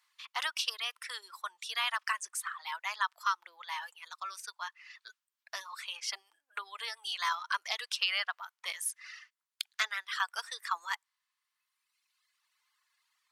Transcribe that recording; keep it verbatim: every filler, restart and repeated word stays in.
educated คือคนที่ได้รับการศึกษาแล้วได้รับความรู้แล้วอย่างเงี้ยเราก็รู้สึกว่าเออโอเคฉันรู้เรื่องนี้แล้ว I'm educated about this อันนั้นนะคะก็คือคำว่า